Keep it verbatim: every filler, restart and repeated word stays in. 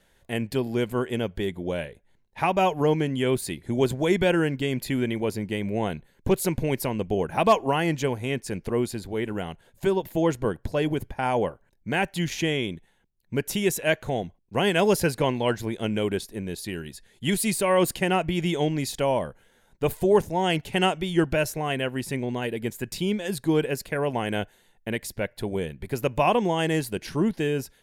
and deliver in a big way. How about Roman Josi, who was way better in game two than he was in game one? Put some points on the board. How about Ryan Johansson throws his weight around? Philip Forsberg, play with power. Matt Duchene, Matthias Ekholm. Ryan Ellis has gone largely unnoticed in this series. U C Saros cannot be the only star. The fourth line cannot be your best line every single night against a team as good as Carolina and expect to win. Because the bottom line is, the truth is,